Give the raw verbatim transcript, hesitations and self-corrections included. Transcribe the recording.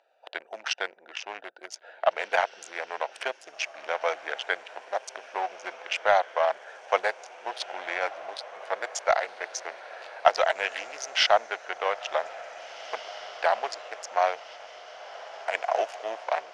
den Umständen geschuldet ist. Am Ende hatten sie ja nur noch vierzehn Spieler, weil sie ja ständig vom Platz geflogen sind, gesperrt waren, verletzt, muskulär, sie mussten Verletzte einwechseln. Also eine Riesenschande für Deutschland. Und da muss ich jetzt mal einen Aufruf an